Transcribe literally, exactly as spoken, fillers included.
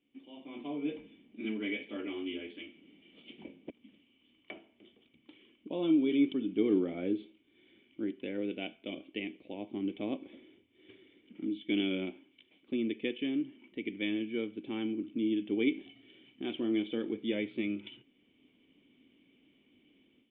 cloth on top of it, and then we're going to get started on the icing. While I'm waiting for the dough to rise, right there with that damp cloth on the top, I'm just going to clean the kitchen, take advantage of the time we needed to wait, and that's where I'm going to start with the icing.